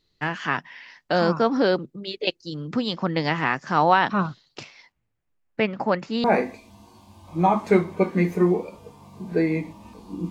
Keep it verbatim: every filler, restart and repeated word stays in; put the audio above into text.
อะค่ะเออค่ะก็คือมีเด็กหญิงผู้หญิงคนหนึ่งอะค่ะเขาอะค่ะเป็นคนที่ Right. Not to put me through the